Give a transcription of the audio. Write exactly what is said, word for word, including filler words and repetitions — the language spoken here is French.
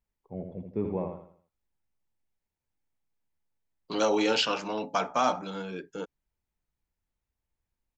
qu'on qu'on peut voir. Ah oui, un changement palpable, hein,